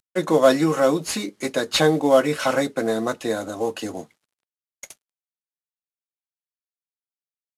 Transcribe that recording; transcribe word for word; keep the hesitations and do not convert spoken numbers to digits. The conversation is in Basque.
Eko gailurra utzi eta txangoari jarraipena ematea dagokigu.